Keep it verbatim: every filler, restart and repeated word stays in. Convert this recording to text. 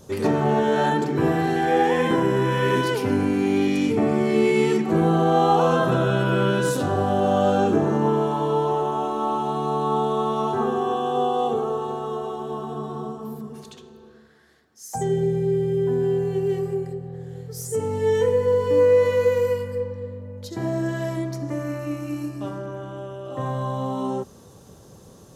And may it keep brothers aloft. Sing, sing gently.